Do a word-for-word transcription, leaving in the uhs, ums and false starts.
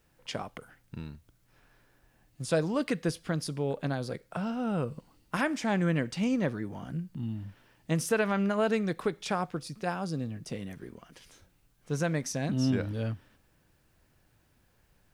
chopper. Mm. And so I look at this principle and I was like, oh, I'm trying to entertain everyone mm. instead of I'm letting the quick chopper two thousand entertain everyone. Does that make sense? Mm, yeah. yeah.